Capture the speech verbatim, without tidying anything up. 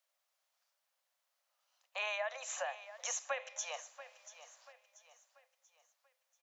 Эй, Алиса, диспепти.